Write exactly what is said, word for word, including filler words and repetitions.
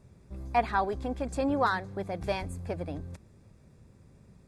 at how we can continue on with advanced pivoting.